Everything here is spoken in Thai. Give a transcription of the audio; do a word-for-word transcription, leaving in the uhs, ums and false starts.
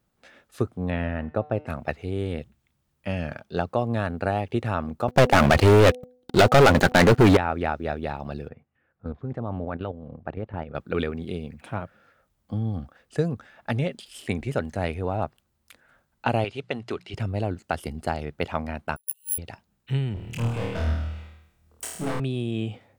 ฝึกงานก็ไปต่างประเทศ อา แล้วก็งานแรกที่ทำก็ไปต่างประเทศ แล้วก็หลังจากนั้นก็คือยาว ๆ ๆ ๆ มาเลย เออ เพิ่งจะมาม้วนลงประเทศไทยแบบเร็ว ๆ นี้เอง ครับ อืม ซึ่งอันเนี้ยสิ่งที่สนใจคือว่าแบบอะไรที่เป็นจุดที่ทำให้เราตัดสินใจไปทำงานต่างประเทศอะ? อืม เรามี